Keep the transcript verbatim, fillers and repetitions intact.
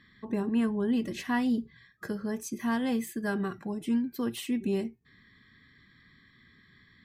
表面纹理的差异可和其他类似的马勃菌做区别。